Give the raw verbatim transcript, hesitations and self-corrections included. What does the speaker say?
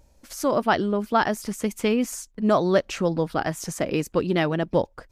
sort of like love letters to cities, not literal love letters to cities, but, you know, in a book.